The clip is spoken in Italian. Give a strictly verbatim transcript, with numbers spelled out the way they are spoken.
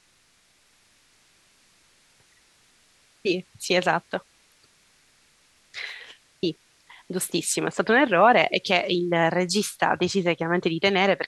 Sì, sì, esatto. Sì, giustissimo. È stato un errore e che il regista decise chiaramente di tenere